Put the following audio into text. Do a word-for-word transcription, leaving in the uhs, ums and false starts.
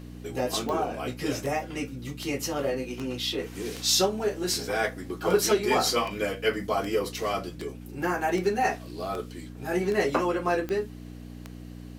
They That's why, like because that. that nigga, you can't tell that nigga he ain't shit. Yeah. Somewhere, listen. Exactly, because he did why. something that everybody else tried to do. Nah, not even that. A lot of people. Not even that. You know what it might have been?